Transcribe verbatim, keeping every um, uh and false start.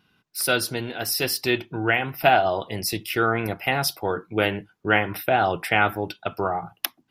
Sussman assisted Ramphele in securing a passport when Ramphele traveled abroad.